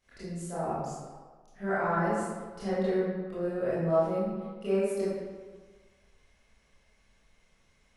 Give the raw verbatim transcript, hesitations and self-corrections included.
in sobs. Her eyes, tender, blue, and loving, gazed at